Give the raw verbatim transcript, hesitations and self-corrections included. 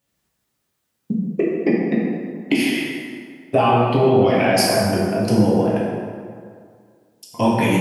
No, estuvo buena esa, en verdad, estuvo buena. Ok,